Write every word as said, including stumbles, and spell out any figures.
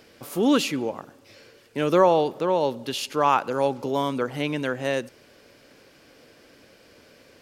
how foolish you are. You know, they're all they're all distraught. They're all glum. They're hanging their heads.